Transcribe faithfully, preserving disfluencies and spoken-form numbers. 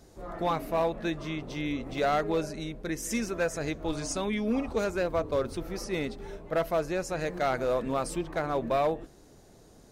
com a falta de, de, de águas e precisa dessa reposição, e o único reservatório suficiente para fazer essa recarga no açude Carnaubal